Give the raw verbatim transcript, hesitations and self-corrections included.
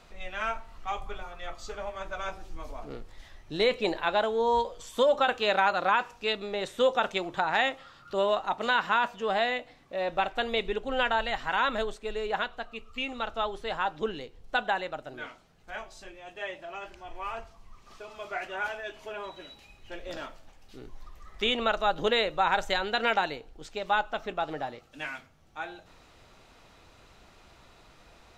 إناء قبل أن يغسلهما ثلاث مرات। लेकिन अगर वो सो करके रात रात के में सो करके उठा है तो अपना हाथ जो है बर्तन में बिल्कुल ना डाले, हराम है उसके लिए, यहाँ तक कि तीन मरतबा उसे हाथ धुल ले तब डाले बर्तन में। तीन मरतबा धुले, बाहर से अंदर ना डाले, उसके बाद तब फिर बाद में डाले।